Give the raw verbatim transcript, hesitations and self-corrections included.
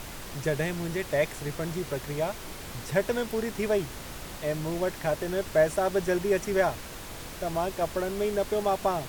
जॾहिं मुंहिंजे tax refund जी प्रक्रिया झटि में पूरी थी वई ऐं मूं वटि खाते में पैसा बि जल्दी अची विया, त मां कपड़नि में ई न पियो मापां।